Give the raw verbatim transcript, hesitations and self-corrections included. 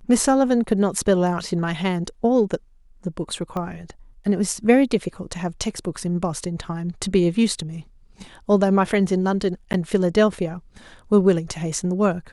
Miss Sullivan could not spell out in my hand all that the books required, and it was very difficult to have textbooks embossed in time to be of use to me, although my friends in London and Philadelphia were willing to hasten the work.